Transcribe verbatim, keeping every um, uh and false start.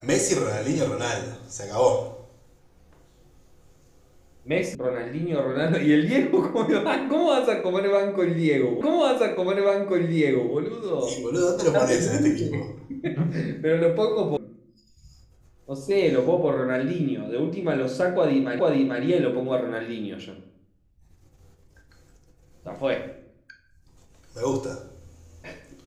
Messi, Ronaldinho, Ronaldo. Se acabó. Messi, Ronaldinho, Ronaldo. ¿Y el Diego? ¿Cómo, ¿Cómo vas a comer banco el Diego? ¿Cómo vas a comer banco el Diego, boludo? Sí, boludo, ¿dónde lo pones en este equipo? Pero lo pongo por... No sé, lo pongo por Ronaldinho. De última lo saco a Di María, a Di María y lo pongo a Ronaldinho yo. Ya fue. Me gusta.